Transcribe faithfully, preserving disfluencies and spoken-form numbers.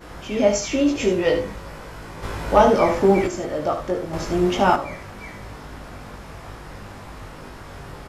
She has three children, one of whom is an adopted Muslim child.